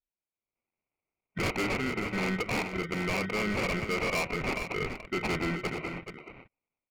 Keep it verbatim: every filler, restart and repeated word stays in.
The station is named after the Northern Kansas Office Office.